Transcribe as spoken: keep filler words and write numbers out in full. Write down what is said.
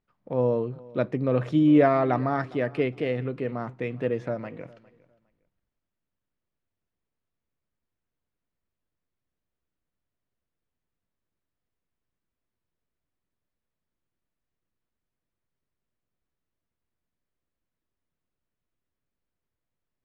¿O la tecnología, la magia? ¿Qué, qué es lo que más te interesa de Minecraft?